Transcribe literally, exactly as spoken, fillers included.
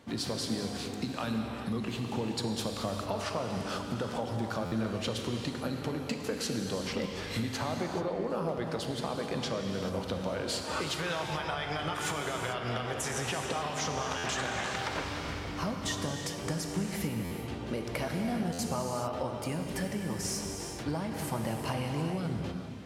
ist, was wir in einem möglichen Koalitionsvertrag aufschreiben. Und da brauchen wir gerade in der Wirtschaftspolitik einen Politikwechsel in Deutschland. Mit Habeck oder ohne Habeck, das muss Habeck entscheiden, wenn er noch dabei ist. Ich will auch mein eigener Nachfolger werden, damit Sie sich auch darauf schon mal einstellen. Hauptstadt, das Briefing mit Carina Mützbauer und Jörg Thaddeus. Live von der Pioneer One.